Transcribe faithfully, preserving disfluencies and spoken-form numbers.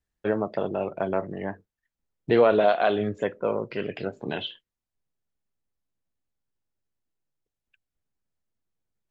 Quiero matar a la, a la hormiga. Digo, a la- al insecto que le quieras poner.